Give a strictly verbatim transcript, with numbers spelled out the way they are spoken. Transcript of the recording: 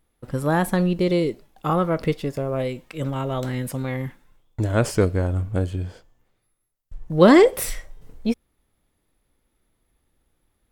Because last time you did it, all of our pictures are like in La La Land somewhere. Nah, I still got them. I just. What? You.